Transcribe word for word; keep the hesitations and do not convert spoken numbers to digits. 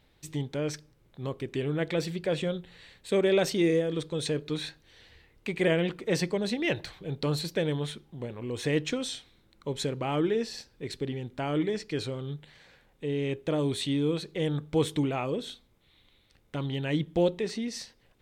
distintas, no, que tienen una clasificación sobre las ideas, los conceptos que crean el, ese conocimiento. Entonces tenemos, bueno, los hechos observables, experimentables, que son eh, traducidos en postulados. También hay hipótesis,